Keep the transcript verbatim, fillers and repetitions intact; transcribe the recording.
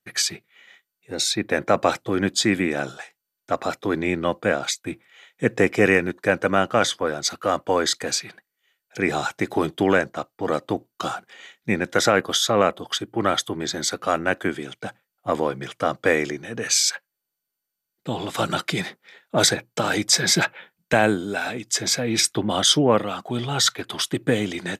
ja siten tapahtui nyt Siviälle. Tapahtui niin nopeasti, ettei kerjennyt kääntämään kasvojansakaan pois käsin. Rihahti kuin tulentappura tukkaan, niin että saikos salatuksi punastumisensakaan näkyviltä avoimiltaan peilin edessä. Tolvanakin asettaa itsensä, tällää itsensä istumaan suoraan kuin lasketusti peilin eteen.